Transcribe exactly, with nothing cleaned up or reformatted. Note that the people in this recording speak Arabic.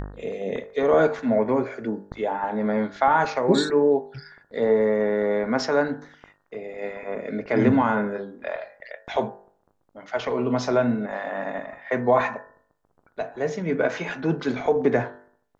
إيه إيه رأيك في موضوع الحدود؟ يعني ما ينفعش أقول بص. له إيه مثلا إيه نكلمه مم. عن الحب. ما ينفعش أقول له مثلا آه، حب واحدة. لا، لازم يبقى في حدود للحب ده.